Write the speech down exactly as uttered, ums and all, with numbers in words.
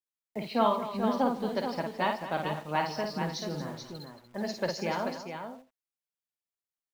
Això no és del tot acceptat per les races nacionals, en especial